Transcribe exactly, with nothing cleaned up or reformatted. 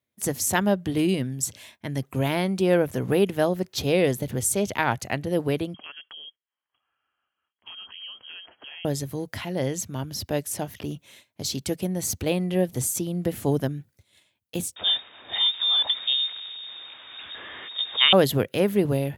of summer blooms and the grandeur of the red velvet chairs that were set out under the wedding was of all colours. Mom spoke softly as she took in the splendour of the scene before them. Its flowers were everywhere,